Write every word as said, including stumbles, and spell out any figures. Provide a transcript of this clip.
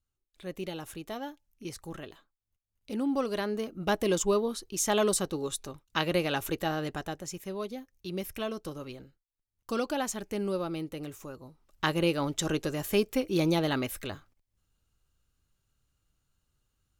Retira la fritada y escúrrela. En un bol grande, bate los huevos y sálalos a tu gusto. Agrega la fritada de patatas y cebolla y mézclalo todo bien. Coloca la sartén nuevamente en el fuego. Agrega un chorrito de aceite y añade la mezcla.